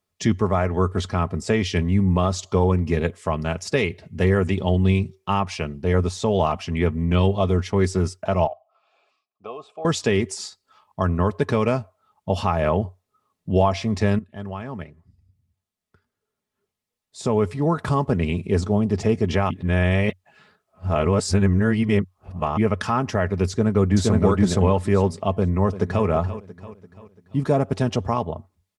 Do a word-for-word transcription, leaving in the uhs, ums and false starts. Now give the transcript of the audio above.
to provide workers' compensation, you must go and get it from that state. They are the only option. They are the sole option. You have no other choices at all. Those four states are North Dakota, Ohio, Washington, and Wyoming. So if your company is going to take a job, you have a contractor that's going to go do some work in the oil fields up in North Dakota, you've got a potential problem.